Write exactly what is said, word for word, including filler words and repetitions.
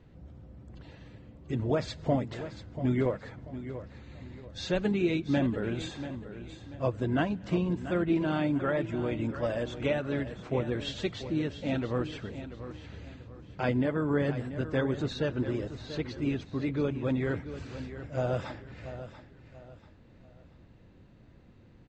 In West Point, New York, seventy-eight members of the nineteen thirty-nine graduating class gathered for their sixtieth anniversary. I never read that there was a seventieth. sixty is pretty good when you're uh,